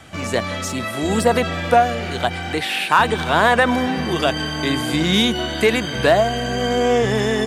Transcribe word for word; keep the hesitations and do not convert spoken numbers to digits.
Si vous avez peur des chagrins d'amour, évitez les bêtes.